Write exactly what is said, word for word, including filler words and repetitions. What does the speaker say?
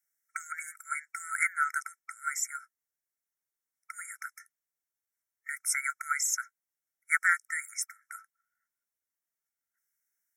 Tonin kointuu ennalta tuttumaisia. Tuijotat. Nyt se jo poissa. Ja päättyi istunto.